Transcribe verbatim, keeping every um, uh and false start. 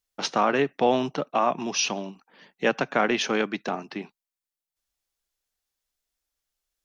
devastare Pont-à-Mousson e attaccare i suoi abitanti.